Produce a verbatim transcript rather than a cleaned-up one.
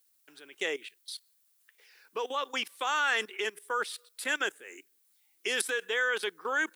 and occasions. But what we find in First Timothy is that there is a group